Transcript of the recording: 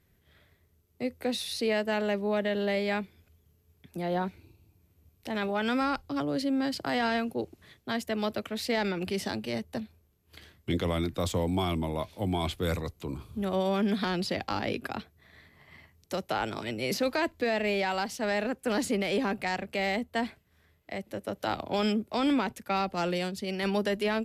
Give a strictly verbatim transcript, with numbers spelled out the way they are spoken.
ykkössiä tälle vuodelle ja, ja, ja tänä vuonna mä haluaisin myös ajaa jonkun naisten motocrossi M M-kisankin, että minkälainen taso on maailmalla omaas verrattuna? No onhan se aika. Tota noin, niin sukat pyörii jalassa verrattuna sinne ihan kärkeen, että, että tota, on, on matkaa paljon sinne, mutta ihan